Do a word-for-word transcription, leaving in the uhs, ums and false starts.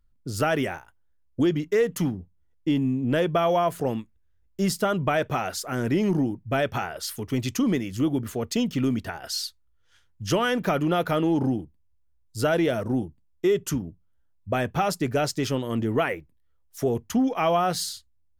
Zaria, wey be A two in Naibawa from Eastern Bypass and Ring Road Bypass for twenty-two minutes, wey go be fourteen kilometers. Join Kaduna-Kano Road, Zaria Road, A two, bypass the gas station on the right for two hours